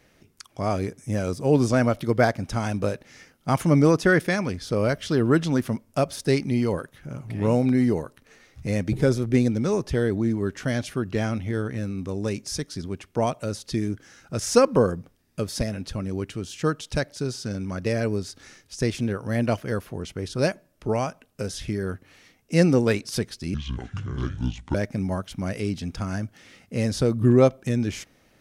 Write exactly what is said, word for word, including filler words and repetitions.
Wow. Yeah, as old as I am, I have to go back in time, but I'm from a military family. So actually originally from upstate New York, uh, okay. Rome, New York. And because of being in the military, we were transferred down here in the late sixties, which brought us to a suburb of San Antonio, which was Church, Texas. And my dad was stationed at Randolph Air Force Base. So that brought us here in the late sixties, okay. Back in marks my age and time. And so grew up in the